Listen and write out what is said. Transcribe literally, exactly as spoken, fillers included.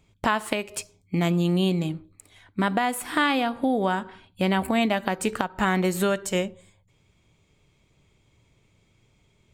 perfect na nyingine. Mabasi haya huwa yanakwenda katika pande zote